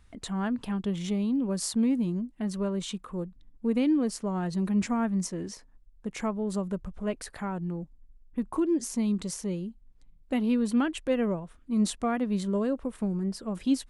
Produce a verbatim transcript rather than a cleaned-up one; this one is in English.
At times, Countess Jeanne was smoothing as well as she could, with endless lies and contrivances, the troubles of the perplexed cardinal, who couldn't seem to see that he was much better off, in spite of his loyal performance of his